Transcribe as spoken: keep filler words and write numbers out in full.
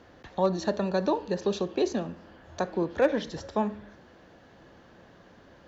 А вот в десятом году я слушал песню такую про Рождество.